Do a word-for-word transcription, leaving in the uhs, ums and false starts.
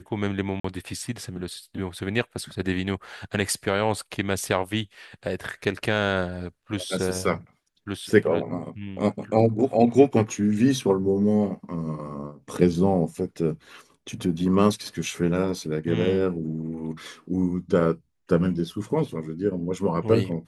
Du coup, même les moments difficiles, ça me le de me souvenir parce que ça devenu une expérience qui m'a servi à être quelqu'un euh, plus, Ah, c'est euh, ça. plus, C'est plus, qu'en hmm, en, plus- en gros, en gros, quand tu vis sur le moment euh, présent, en fait, euh, tu te dis, mince, qu'est-ce que je fais là? C'est la hmm, galère ou, ou tu as, même des souffrances. Enfin, je veux dire, moi, je me rappelle oui, quand